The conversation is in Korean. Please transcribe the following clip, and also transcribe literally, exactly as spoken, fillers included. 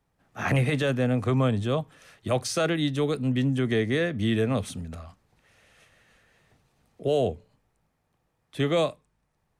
많이 회자되는 금언이죠. 역사를 잊은 민족에게 미래는 없습니다. 오, 제가